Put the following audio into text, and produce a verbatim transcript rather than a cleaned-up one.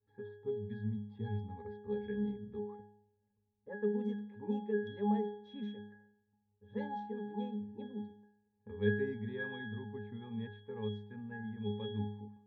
в столь безмятежном расположении духа. Это будет книга для мальчишек. Женщин в ней не будет. В этой игре мой друг учуял нечто родственное ему по духу.